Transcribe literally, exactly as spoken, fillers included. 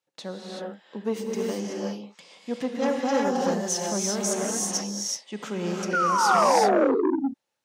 with delay. You prepare well in advance for your assignment. You create a